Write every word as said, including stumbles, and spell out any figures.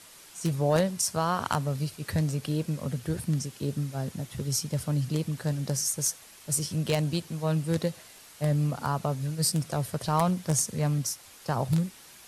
Sie wollen zwar, aber wie viel können sie geben oder dürfen sie geben, weil natürlich sie davon nicht leben können. Und das ist das, was ich ihnen gern bieten wollen würde. Ähm, aber wir müssen darauf vertrauen, dass wir haben uns da auch